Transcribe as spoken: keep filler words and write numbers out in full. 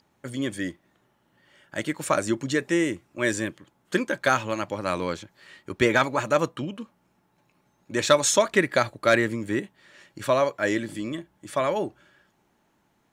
eu vinha ver. Aí o que, que eu fazia? Eu podia ter, um exemplo, trinta carros lá na porta da loja. Eu pegava, guardava tudo, deixava só aquele carro que o cara ia vir ver, e falava, aí ele vinha e falava, ô,